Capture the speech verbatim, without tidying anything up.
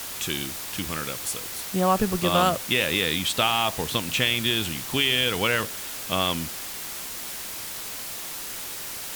to two hundred episodes. Yeah, a lot of people give um, up. Yeah, yeah. You stop, or something changes, or you quit, or whatever. Um,